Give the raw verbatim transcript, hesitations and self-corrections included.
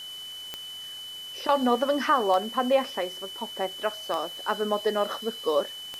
Llonodd fy nghalon pan ddeallais fod popeth drosodd, a fy mod yn orchfygwr.